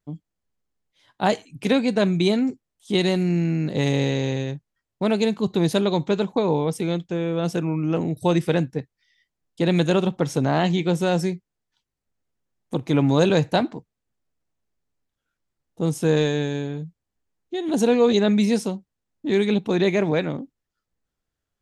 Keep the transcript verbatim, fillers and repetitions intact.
Ay, creo que también quieren, eh, bueno, quieren customizarlo completo el juego. Básicamente va a ser un, un juego diferente. Quieren meter otros personajes y cosas así, porque los modelos están, po. Entonces, quieren hacer algo bien ambicioso. Yo creo que les podría quedar bueno.